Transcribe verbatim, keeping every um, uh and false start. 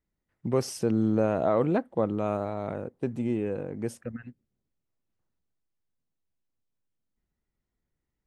بص ال- اقول لك ولا تدي جس كمان؟